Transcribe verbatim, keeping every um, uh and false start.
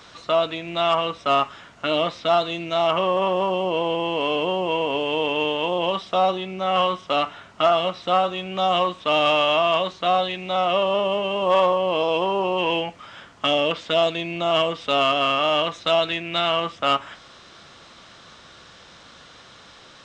sa din na ho sa sa din na ho sa din na ho sa sa din na ho sa sa din na ho sa din na ho sa sa din na ho sa